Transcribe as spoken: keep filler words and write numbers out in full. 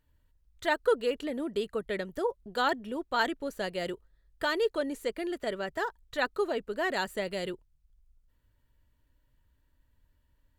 Truck గేట్లను ఢీకొట్టడంతో గార్డ్లు పారిపోసాగారు, కానీ కొన్ని సెకన్ల తర్వాత ట్రక్కు వైపుగా రాసాగారు.